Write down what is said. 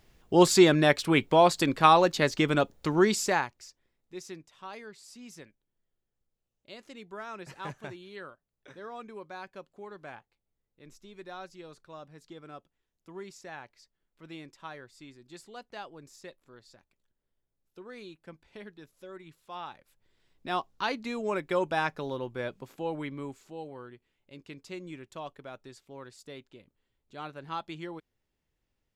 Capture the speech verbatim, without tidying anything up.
We'll see him next week. Boston College has given up three sacks this entire season. Anthony Brown is out for the year. They're on to a backup quarterback. And Steve Adazio's club has given up three sacks for the entire season. Just let that one sit for a second. Three compared to thirty-five. Now, I do want to go back a little bit before we move forward and continue to talk about this Florida State game. Jonathan Hoppe here with